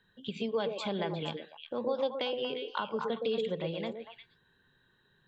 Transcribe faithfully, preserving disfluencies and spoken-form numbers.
किसी को अच्छा लग गया तो हो सकता है कि आप उसका टेस्ट बताइए ना।